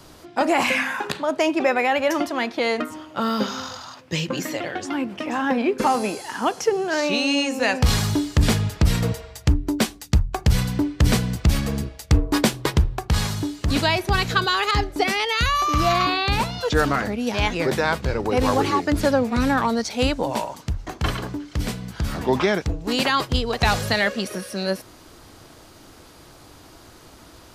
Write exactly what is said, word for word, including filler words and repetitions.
Okay, well, thank you, babe. I gotta get home to my kids. Oh, babysitters. Oh my God, you called me out tonight. Jesus. You guys wanna come out and have dinner? Yeah. Jeremiah, pretty out yeah. here. Put that bed away. Baby, what happened to the runner on the table? I'll go get it. We don't eat without centerpieces in this